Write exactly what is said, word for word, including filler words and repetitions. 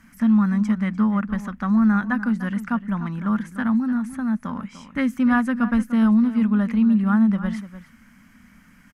Să-l mănânce de două ori pe săptămână dacă își doresc ca plămânilor să rămână sănătoși. Se estimează că peste unu virgulă trei milioane de persoane